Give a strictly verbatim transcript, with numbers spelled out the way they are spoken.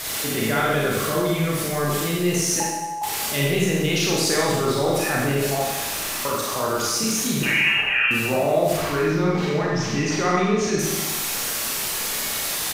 They got him in a pro uniform in this set, and his initial sales results have been off Parts Carter. sixty raw prism orange disc. I mean, this is